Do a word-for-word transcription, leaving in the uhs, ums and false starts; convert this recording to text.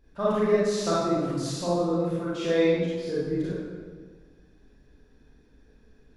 "Can't we get something from Solomon for a change?" said Peter.